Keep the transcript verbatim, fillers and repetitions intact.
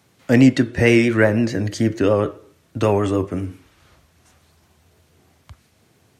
I need to pay rent and keep the doors open.